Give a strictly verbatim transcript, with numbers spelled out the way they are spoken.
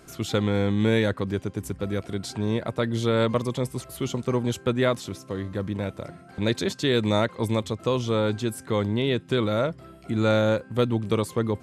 słyszymy my jako dietetycy pediatryczni, a także bardzo często słyszą to również pediatrzy w swoich gabinetach. Najczęściej jednak oznacza to, że dziecko nie je tyle, ile według dorosłego